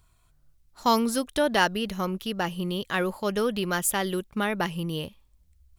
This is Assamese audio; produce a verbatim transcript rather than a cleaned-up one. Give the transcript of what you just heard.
সংযুক্ত দাবী ধমকি বাহিনী আৰু সদৌ ডিমাছা লুটমাৰ বাহিনীয়ে